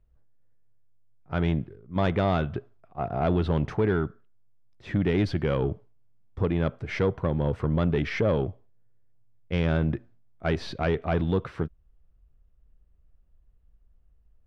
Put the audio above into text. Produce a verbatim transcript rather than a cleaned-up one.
I mean, my God, I, I was on Twitter two days ago putting up the show promo for Monday's show, and I, I, I look for